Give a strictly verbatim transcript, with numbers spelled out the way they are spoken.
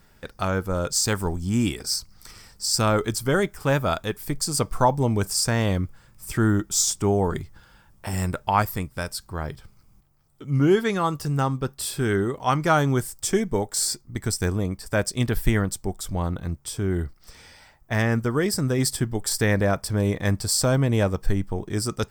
over several years. So it's very clever. It fixes a problem with Sam through story, and I think that's great. Moving on to number two, I'm going with two books because they're linked. That's Interference Books one and two. And the reason these two books stand out to me and to so many other people is that the